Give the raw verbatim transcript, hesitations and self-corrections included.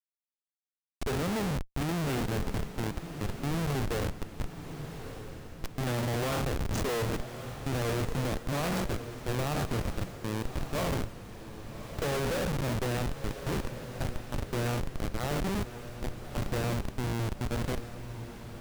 The women do need the food, they do need the, you know, malakat. So, you know, it's not constant, a lot of the food is gone. So that comes down to food, comes down to housing, comes down to, you know,